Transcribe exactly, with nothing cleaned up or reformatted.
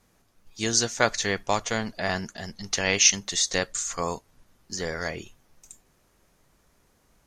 Use a factory pattern and an iteration to step through the array.